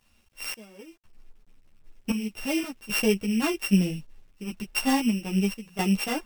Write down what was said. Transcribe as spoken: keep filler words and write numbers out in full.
So, when you came up to save the night for me, you were determined on this adventure?